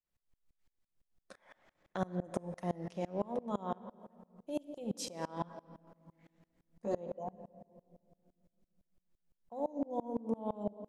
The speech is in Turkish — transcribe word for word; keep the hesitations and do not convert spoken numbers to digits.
Anladım kanki. Valla ilginç ya. Böyle. Allah Allah.